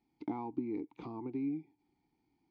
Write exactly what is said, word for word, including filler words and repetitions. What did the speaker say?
albeit comedy.